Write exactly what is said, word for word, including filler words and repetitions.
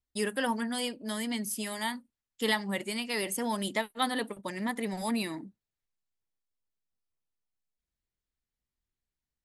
Yo creo que los hombres no, di- no dimensionan que la mujer tiene que verse bonita cuando le proponen matrimonio.